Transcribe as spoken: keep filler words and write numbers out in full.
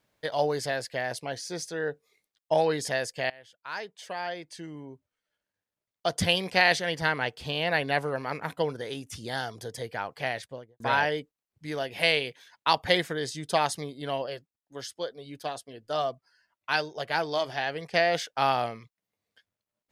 It always has cash. My sister always has cash. I try to attain cash anytime I can. I never, I'm not going to the A T M to take out cash, but like if right. I be like, hey, I'll pay for this, you toss me, you know, it, we're splitting it, you toss me a dub. I like, I love having cash. Um,